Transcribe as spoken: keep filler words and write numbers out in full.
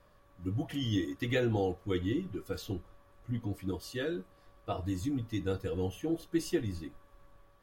Le bouclier est également employé, de façon plus confidentielle, par des unités d'intervention spécialisées.